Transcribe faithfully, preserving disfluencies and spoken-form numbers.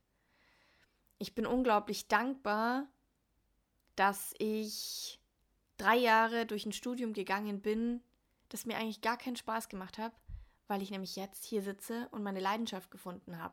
Ich bin unglaublich dankbar, dass ich drei Jahre durch ein Studium gegangen bin, das mir eigentlich gar keinen Spaß gemacht hat, weil ich nämlich jetzt hier sitze und meine Leidenschaft gefunden habe.